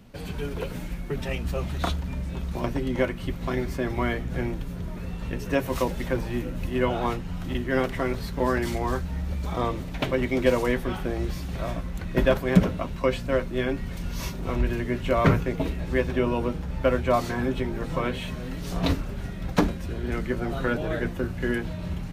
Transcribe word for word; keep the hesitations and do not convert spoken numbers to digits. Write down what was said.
To do to retain focus. Well, I think you got to keep playing the same way, and it's difficult because you you don't want you're not trying to score anymore, um, but you can get away from things. Uh, they definitely had a, a push there at the end. Um, we did a good job. I think we had to do a little bit better job managing their push. Um, to, you know, give them credit. They had a good third period.